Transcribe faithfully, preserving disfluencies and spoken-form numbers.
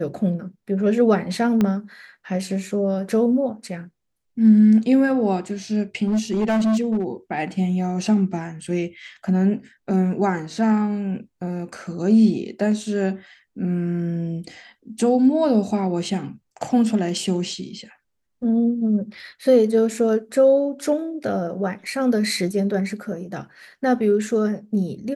有空呢？比如说是晚上吗？还是说周末这样？嗯，因为我就是平时一到星期五白天要上班，所以可能嗯晚上呃可以，但是嗯周末的话，我想空出来休息一下。嗯，所以就是说周中的晚上的时间段是可以的。那比如说你